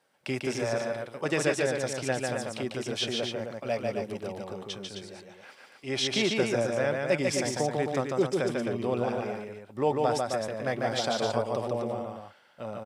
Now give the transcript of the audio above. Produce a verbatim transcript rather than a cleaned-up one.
kétezer, vagy ezerkilencszázkilencven kétezres éveknek a legnagyobb videókölcsönzője. És kétezerben egészen konkrétan ötven millió dollárért a Blockbuster megvásárolhatta volna